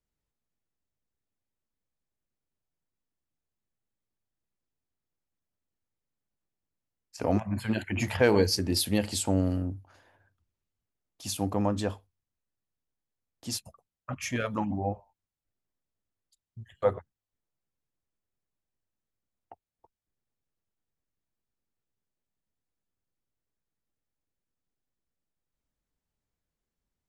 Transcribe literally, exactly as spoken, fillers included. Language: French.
C'est vraiment des souvenirs que tu crées, ouais. C'est des souvenirs qui sont, qui sont, comment dire, qui sont intuables en gros. Je sais pas quoi.